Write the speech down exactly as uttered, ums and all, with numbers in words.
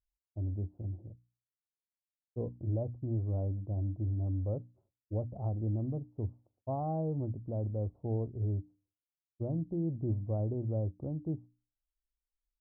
and this one here. So let me write down the numbers. What are the numbers? So five multiplied by four is twenty, divided by twenty